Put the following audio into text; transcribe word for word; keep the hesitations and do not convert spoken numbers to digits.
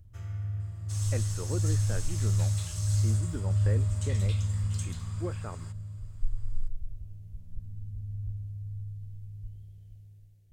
Elle se redressa vivement et vit devant elle Keinec et Boishardy.